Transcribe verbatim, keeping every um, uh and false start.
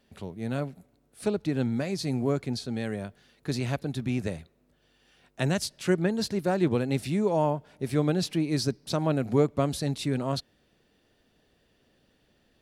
You know, Philip did amazing work in Samaria because he happened to be there. And that's tremendously valuable. And if you are, if your ministry is that someone at work bumps into you and asks,